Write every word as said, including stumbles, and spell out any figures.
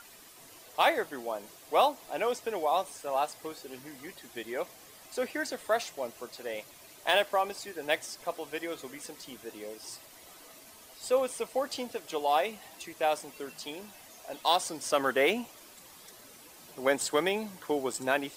Hi everyone! Well, I know it's been a while since I last posted a new YouTube video, so here's a fresh one for today, and I promise you the next couple videos will be some tea videos. So it's the fourteenth of July two thousand thirteen, an awesome summer day. I went swimming, pool was ninety-three